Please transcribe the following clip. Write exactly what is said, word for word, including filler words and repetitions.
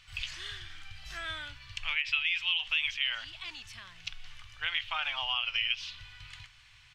Okay, so these little things here. Anytime. We're gonna be fighting a lot of these.